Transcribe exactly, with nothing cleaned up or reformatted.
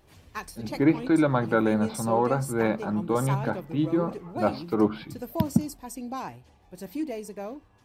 El Cristo y la Magdalena son obras de Antonio Castillo Lastruzzi.